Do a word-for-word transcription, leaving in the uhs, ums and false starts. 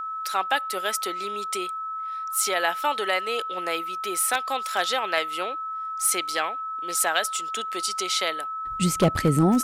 notre impact reste limité. Si à la fin de l'année, on a évité cinquante trajets en avion, c'est bien, mais ça reste une toute petite échelle. Jusqu'à présent,